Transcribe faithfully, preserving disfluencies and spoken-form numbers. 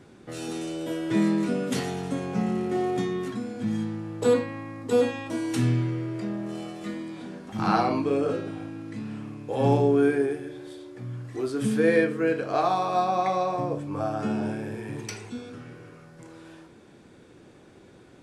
Amber always was a favorite of mine.